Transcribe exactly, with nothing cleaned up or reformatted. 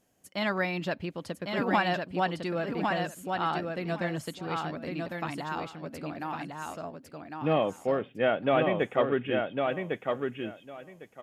in a range that people typically want to want to do it because want to do it. They know they're in a situation uh, where they, they know they're in a situation what's going on. So what's going on? No, of course, yeah. No, I think the coverage is. No, I think the coverage is. No, I think the coverage.